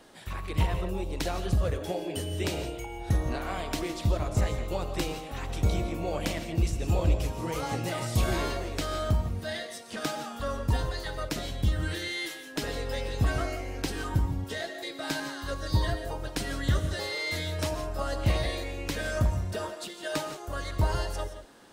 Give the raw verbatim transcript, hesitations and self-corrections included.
I could have a million dollars, but it won't mean a thing. Now I ain't rich, but I'll tell you one thing, I can give you more happiness than money can bring, and that's true.